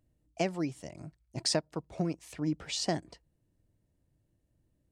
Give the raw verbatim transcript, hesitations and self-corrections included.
everything except for zero point three percent.